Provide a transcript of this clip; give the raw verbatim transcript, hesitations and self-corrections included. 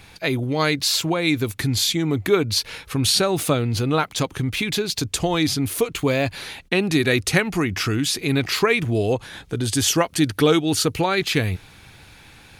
A wide swathe of consumer goods, from cell phones and laptop computers to toys and footwear, ended a temporary truce in a trade war that has disrupted global supply chain.